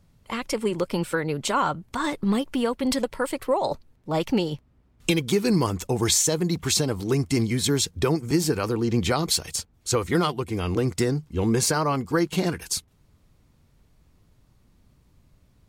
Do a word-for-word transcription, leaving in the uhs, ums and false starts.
actively looking for a new job, but might be open to the perfect role, like me. In a given month, over seventy percent of LinkedIn users don't visit other leading job sites. So if you're not looking on LinkedIn, you'll miss out on great candidates.